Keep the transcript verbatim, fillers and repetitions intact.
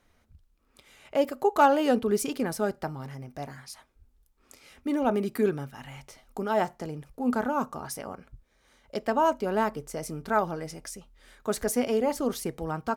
Eikä kukaan liian tulisi ikinä soittamaan hänen peränsä. Minulla meni kylmänväreet, kun ajattelin, kuinka raakaa se on, että valtio lääkitsee sinut rauhalliseksi, koska se ei resurssipulan takia